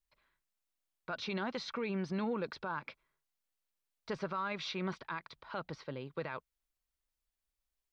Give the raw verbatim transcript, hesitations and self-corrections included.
But she neither screams nor looks back. To survive, she must act purposefully, without